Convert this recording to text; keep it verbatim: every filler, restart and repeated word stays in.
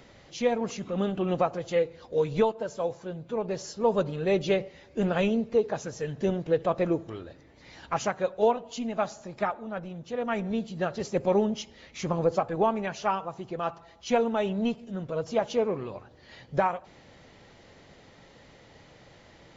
Cerul și pământul nu va trece o iotă sau o frântură de slovă din lege înainte ca să se întâmple toate lucrurile. Așa că oricine va strica una din cele mai mici din aceste porunci și va învăța pe oameni așa, va fi chemat cel mai mic în împărăția cerurilor. Dar